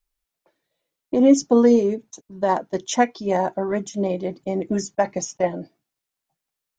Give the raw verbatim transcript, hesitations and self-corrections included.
It is believed that the "Czechia" originated in Uzbekistan.